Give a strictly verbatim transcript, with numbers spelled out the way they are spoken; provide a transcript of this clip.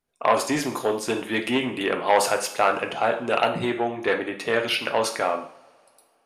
Aus diesem Grund sind wir gegen die im Haushaltsplan enthaltene Anhebung der militärischen Ausgaben.